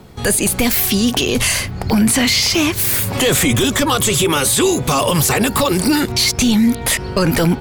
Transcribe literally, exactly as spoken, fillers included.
Das ist der Fiegel, unser Chef. Der Fiegel kümmert sich immer super um seine Kunden. Stimmt. Und um